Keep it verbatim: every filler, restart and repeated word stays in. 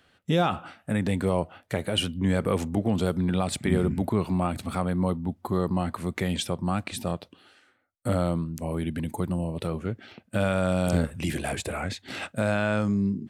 Ja, en ik denk wel, kijk, als we het nu hebben over boeken, want we hebben nu de laatste periode mm. boeken gemaakt. We gaan weer een mooi boek uh, maken voor Ken je stad, maak je stad. Um, waar hoor je er binnenkort nog wel wat over. Uh, ja. Lieve luisteraars. Um,